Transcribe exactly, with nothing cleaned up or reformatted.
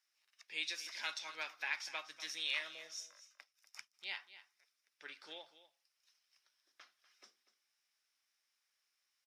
pages to kind of talk about facts about the Disney animals. Yeah, pretty cool.